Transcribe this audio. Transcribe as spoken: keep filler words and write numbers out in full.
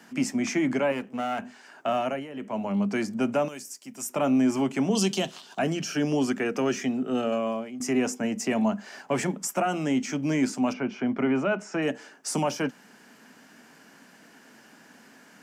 письма, еще играет на э, рояле, по-моему. То есть доносятся какие-то странные звуки музыки. А Ницше и музыка — это очень э, интересная тема. В общем, странные, чудные, сумасшедшие импровизации, сумасшедшие...